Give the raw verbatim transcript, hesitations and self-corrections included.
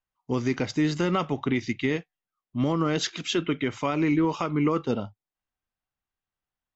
Ο δικαστής δεν αποκρίθηκε, μόνο έσκυψε το κεφάλι λίγο χαμηλότερα.